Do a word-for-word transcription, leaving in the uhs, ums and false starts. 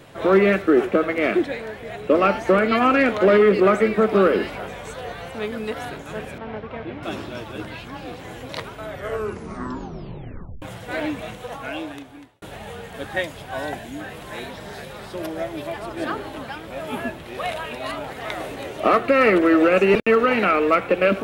Three entries coming in. So let's bring them on in, please. Looking for three. Magnificent. That's my mother got Attention. Oh, you. Okay, we ready in the arena. Looking this